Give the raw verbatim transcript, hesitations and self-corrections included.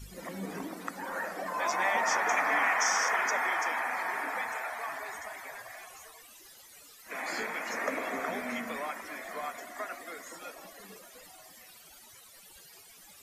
There's an edge, and a catch. That's a beauty. Goalkeeper like to go out in front of goals.